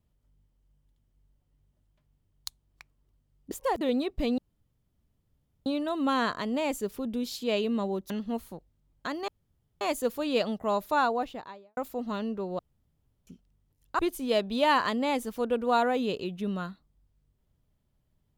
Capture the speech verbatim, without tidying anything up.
Sronyi panyin no maa anɛɛsefo du hyiae ma wotuu wɔn ho fo. Anɛɛsefo yɛ nkurɔfo a wɔhwɛ ayarefo hɔn do wɔ asopiti. Asopiti yɛ bea a anɛɛsefo dodow ara yɛ adwuma.